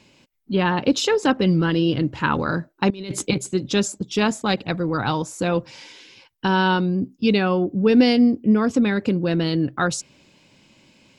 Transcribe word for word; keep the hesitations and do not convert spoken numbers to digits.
Yeah, it shows up in money and power. I mean, it's it's the, just just like everywhere else. So, um, you know, women, North American women are